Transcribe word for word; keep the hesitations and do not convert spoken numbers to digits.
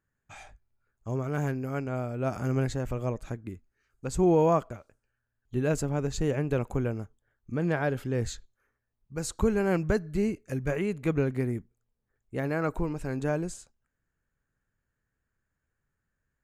او معناها انه انا لا انا ما شايف الغلط حقي، بس هو واقع للأسف. هذا الشيء عندنا كلنا، ماني عارف ليش، بس كلنا نبدي البعيد قبل القريب. يعني انا اكون مثلا جالس